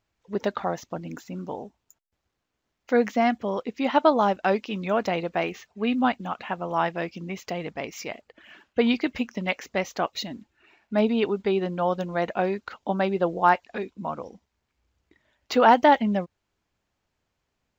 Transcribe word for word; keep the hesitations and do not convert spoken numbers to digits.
with a corresponding symbol. For example, if you have a live oak in your database, we might not have a live oak in this database yet, but you could pick the next best option. Maybe it would be the northern red oak or maybe the white oak model. To add that in the